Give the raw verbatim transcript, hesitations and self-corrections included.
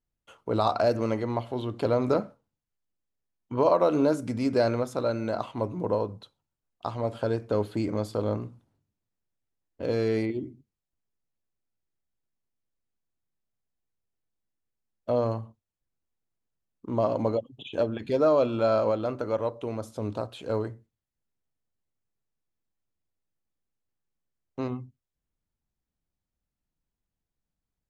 والعقاد ونجيب محفوظ والكلام ده. بقرا لناس جديدة، يعني مثلا أحمد مراد، أحمد خالد توفيق مثلا. إيه. اه. ما ما جربتش قبل كده، ولا ولا انت جربته وما استمتعتش قوي؟ امم.